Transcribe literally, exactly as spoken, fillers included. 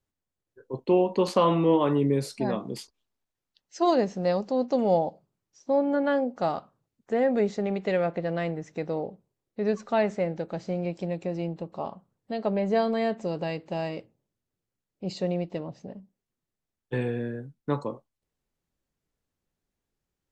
弟さんもアニメ好きはい。なんですか？そうですね。弟も、そんななんか、全部一緒に見てるわけじゃないんですけど、呪術廻戦とか進撃の巨人とか、なんかメジャーなやつは大体一緒に見てますね。えー、なんか、